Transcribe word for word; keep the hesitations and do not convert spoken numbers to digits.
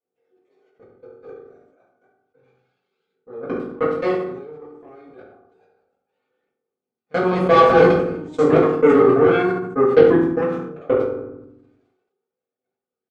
Well, that's what we'll find out. Heavenly Father, so much for your word, for every person.